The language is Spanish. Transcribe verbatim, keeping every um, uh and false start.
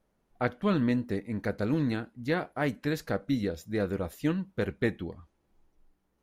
Actualmente en Cataluña ya hay tres capillas de adoración perpetua.